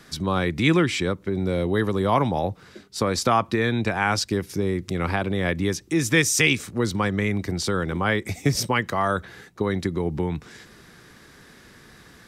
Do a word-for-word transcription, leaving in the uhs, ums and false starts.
It's my dealership in the Waverly Auto Mall. So I stopped in to ask if they, you know, had any ideas. Is this safe was my main concern. Am I, is my car going to go boom?